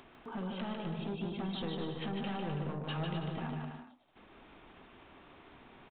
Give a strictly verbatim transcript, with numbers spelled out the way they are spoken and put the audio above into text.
喺沙田獅子山隧道參加龍步跑練習。